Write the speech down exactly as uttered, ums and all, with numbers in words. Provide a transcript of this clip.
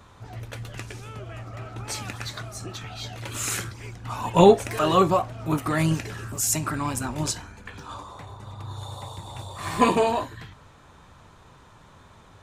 Too much concentration. Oh, fell over with green. How synchronised that was.